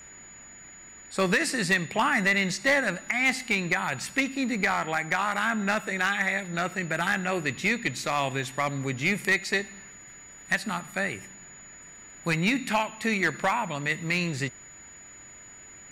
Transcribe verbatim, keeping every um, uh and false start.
So this is implying that instead of asking God, speaking to God like, God, I'm nothing, I have nothing, but I know that you could solve this problem. Would you fix it? That's not faith. When you talk to your problem, it means that